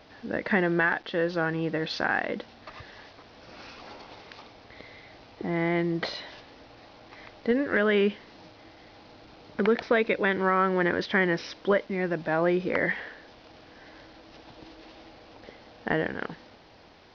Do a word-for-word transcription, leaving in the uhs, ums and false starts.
that kind of matches on either side. And didn't really, it looks like it went wrong when it was trying to split near the belly here. I don't know.